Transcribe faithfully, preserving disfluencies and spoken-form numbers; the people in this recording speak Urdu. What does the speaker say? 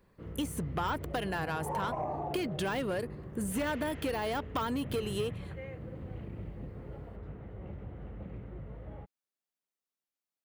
اس بات پر ناراض تھا کہ ڈرائیور زیادہ کرایہ پانے کے لیے